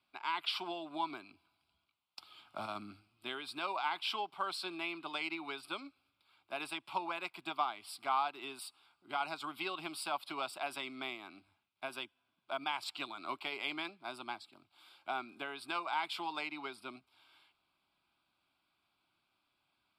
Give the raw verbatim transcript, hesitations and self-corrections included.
an actual woman. Um, there is no actual person named Lady Wisdom. That is a poetic device. God is God has revealed himself to us as a man, as a, a masculine. Okay, amen? As a masculine. Um, there is no actual Lady Wisdom.